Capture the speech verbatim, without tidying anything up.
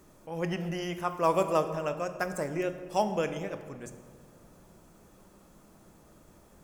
โอ้ยินดีครับเราก็เราทางเราก็ตั้งใจเลือกห้องเบอร์นี้ให้กับคุณ